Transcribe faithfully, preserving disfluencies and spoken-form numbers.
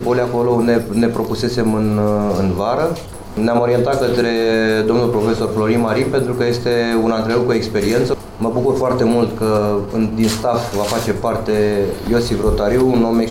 Poli acolo ne, ne propusesem în, în vară. Ne-am orientat către domnul profesor Florin Marin pentru că este un antrenor cu experiență. Mă bucur foarte mult că din staff va face parte Iosif Rotariu, un om